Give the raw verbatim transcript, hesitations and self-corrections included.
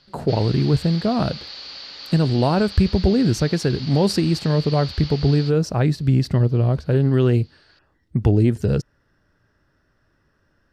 quality within God. And a lot of people believe this. Like I said, mostly Eastern Orthodox people believe this. I used to be Eastern Orthodox. I didn't really believe this.